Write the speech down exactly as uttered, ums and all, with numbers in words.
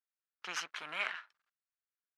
Disciplinær.